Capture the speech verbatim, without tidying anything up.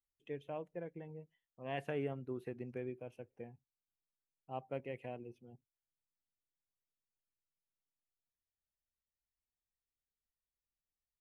State south के रख लेंगे, और ऐसा ही हम दूसरे दिन पे भी कर सकते हैं। आपका क्या ख्याल है इसमें?